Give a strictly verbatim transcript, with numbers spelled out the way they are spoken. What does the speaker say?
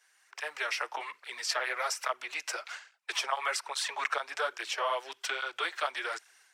septembrie, așa cum inițial era stabilită. De ce n-au mers cu un singur candidat? De ce au avut doi candidați?